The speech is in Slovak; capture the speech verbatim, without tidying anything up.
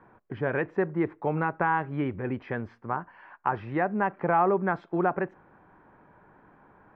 že recept je v komnatách jej veličenstva a žiadna kráľovna z Úla pred...